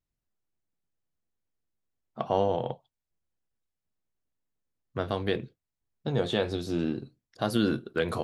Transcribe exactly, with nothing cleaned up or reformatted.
哦，蛮方便的。那纽西兰是不是它是不是人口